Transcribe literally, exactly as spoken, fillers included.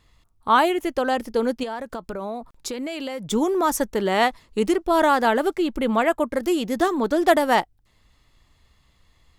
ஆயிரத்து தொள்ளாயிரத்து தொண்ணூத்தி ஆறுக்கு அப்புறம் சென்னைல ஜூன் மாசத்துல எதிர்பாராத அளவுக்கு இப்படி மழை கொட்டுறது இதுதான் முதல் தடவ.